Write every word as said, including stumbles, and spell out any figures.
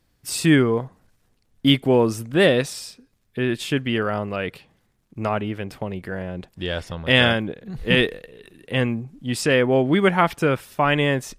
two equals this, it should be around like not even twenty grand. Yeah, something like and that. And it, and you say, well, we would have to finance